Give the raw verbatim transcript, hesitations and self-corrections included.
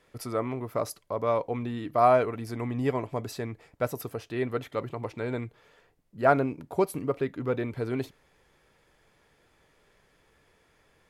zusammengefasst. Aber um die Wahl oder diese Nominierung noch mal ein bisschen besser zu verstehen, würde ich, glaube ich, noch mal schnell einen, ja, einen kurzen Überblick über den persönlichen